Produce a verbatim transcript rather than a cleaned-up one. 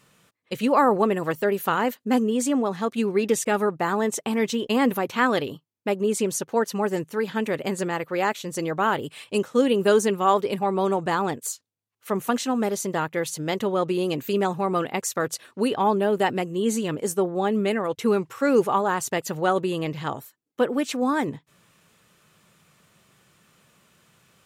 If you are a woman over thirty-five, magnesium will help you rediscover balance, energy, and vitality. Magnesium supports more than three hundred enzymatic reactions in your body, including those involved in hormonal balance. From functional medicine doctors to mental well-being and female hormone experts, we all know that magnesium is the one mineral to improve all aspects of well-being and health. But which one?